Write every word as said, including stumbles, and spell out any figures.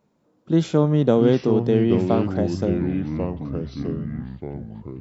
please show me the way to Dairy Farm Crescent